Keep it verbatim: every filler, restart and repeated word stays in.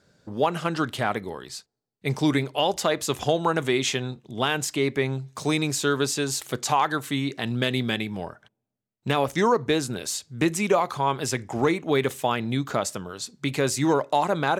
one hundred categories, including all types of home renovation, landscaping, cleaning services, photography, and many, many more. Now, if you're a business, Bidsy dot com is a great way to find new customers because you are automatically